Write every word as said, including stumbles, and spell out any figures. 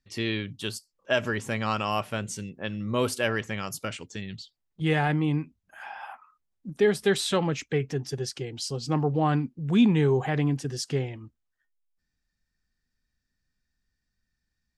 to just everything on offense and, and most everything on special teams. Yeah, I mean, there's there's so much baked into this game. So it's number one, we knew heading into this game